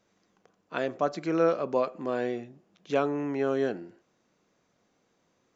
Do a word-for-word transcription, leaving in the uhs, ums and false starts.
I am particular about my